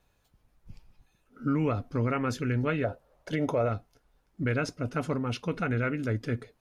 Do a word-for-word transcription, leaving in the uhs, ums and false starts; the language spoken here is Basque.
Lua programazio lengoaia trinkoa da, beraz plataforma askotan erabil daiteke.